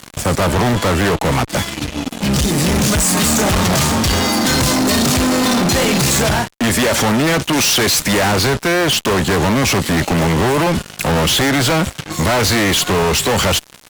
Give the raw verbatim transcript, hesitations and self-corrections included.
Θα τα βρουν τα δύο κόμματα. Η διαφωνία τους εστιάζεται στο γεγονός ότι η Κουμουνδούρου, ο ΣΥΡΙΖΑ, βάζει στο στόχαστρο